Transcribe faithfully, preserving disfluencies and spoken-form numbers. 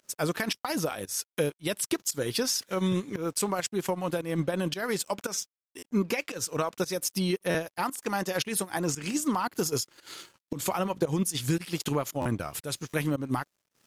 Also kein Speiseeis. Äh, jetzt gibt's welches, ähm, äh, zum Beispiel vom Unternehmen Ben and Jerry's. Ob das ein Gag ist oder ob das jetzt die äh, ernst gemeinte Erschließung eines Riesenmarktes ist und vor allem, ob der Hund sich wirklich drüber freuen darf. Das besprechen wir mit Marc